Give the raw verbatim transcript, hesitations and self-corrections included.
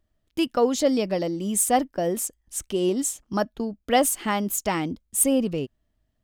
ವೃತ್ತಿ ಕೌಶಲ್ಯಗಳಲ್ಲಿ circles, scales ಮತ್ತು press hand stand ಸೇರಿವೆ.